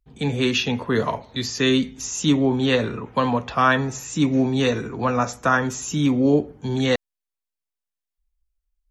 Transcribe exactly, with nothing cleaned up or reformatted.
in Haitian Creole. You say siwo miel. One more time, siwo miel. One last time, siwo miel.